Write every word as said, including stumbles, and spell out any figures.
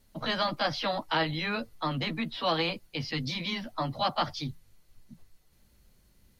La présentation a lieu en début de soirée et se divise en trois parties.